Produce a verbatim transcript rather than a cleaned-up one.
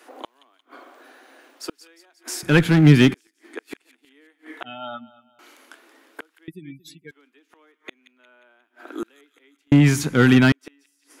So, so yeah, electronic music, as you can hear, um, got created in Chicago and Detroit in the uh, late eighties, early nineties.